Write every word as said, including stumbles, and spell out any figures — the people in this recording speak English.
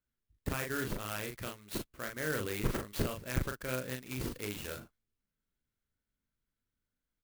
Tiger's eye comes primarily from South Africa and East Asia.